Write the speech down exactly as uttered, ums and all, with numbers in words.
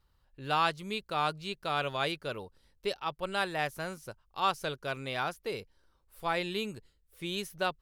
लाजमी कागजी कारवाई करो ते अपना लैसंस हासल करने आस्तै फाइलिंग फीस दा